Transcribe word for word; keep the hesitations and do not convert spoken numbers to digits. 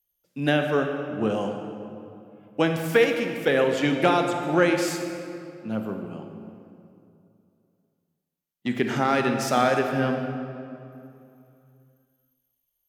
never will. When faking fails you, God's grace never will. You can hide inside of him,